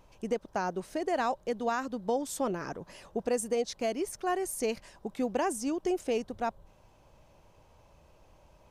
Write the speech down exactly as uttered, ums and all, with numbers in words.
e deputado federal Eduardo Bolsonaro. O presidente quer esclarecer o que o Brasil tem feito para